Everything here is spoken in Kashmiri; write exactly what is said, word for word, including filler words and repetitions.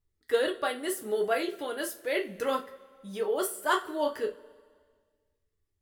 کر پننس موبایل فونس پیٹھ دروکھ۔ یہ اوس سخ ووکھٕ۔